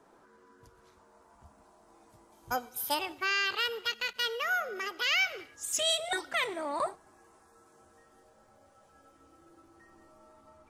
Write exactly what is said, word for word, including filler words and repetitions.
Obserbaran ta ka kano, madam? Sino kano?